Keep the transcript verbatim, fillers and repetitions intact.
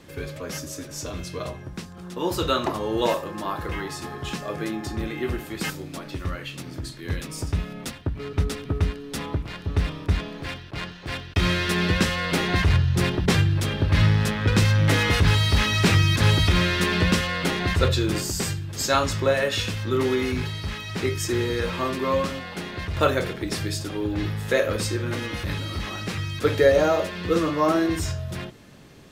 First place in Centre Sun as well. I've also done a lot of market research. I've been to nearly every festival my generation has experienced. Such as Soundsplash, Little Weed, X-Air, Homegrown, Parihaka Peace Festival, Fat oh seven and oh nine. Big Day Out, Rhythm and Vines,